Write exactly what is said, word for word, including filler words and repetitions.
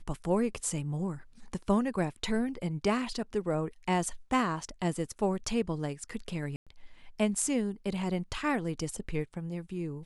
Before he could say more, the phonograph turned and dashed up the road as fast as its four table legs could carry it, and soon it had entirely disappeared from their view.